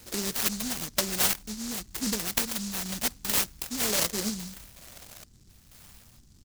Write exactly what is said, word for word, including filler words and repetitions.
ปีเป็นหลายปีแล้วที่คือเดี๋ยวเราไปทำงานมันก็ไปเที่ยวเลยถึง